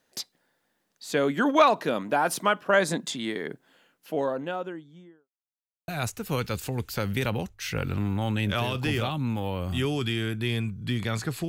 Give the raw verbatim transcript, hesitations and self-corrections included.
So you're welcome. That's my present to you for another year. Jag läste förut att folk så här virrar bort sig eller någon inte ja, kom fram. Och... Jo, det är ju det är en, det är ganska få